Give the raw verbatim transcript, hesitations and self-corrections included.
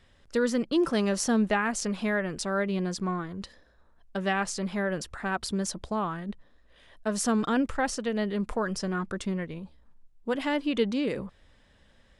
There was an inkling of some vast inheritance already in his mind, a vast inheritance perhaps misapplied, of some unprecedented importance and opportunity. What had he to do?